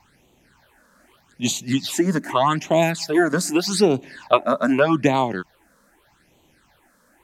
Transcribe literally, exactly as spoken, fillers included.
You, you see the contrast there? This, this is a, a, a no-doubter.